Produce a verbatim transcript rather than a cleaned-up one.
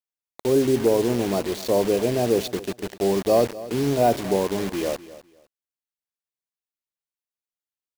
کلی بارون اومد و سابقه نداشته که تو خرداد اینقدر بارون بیاد.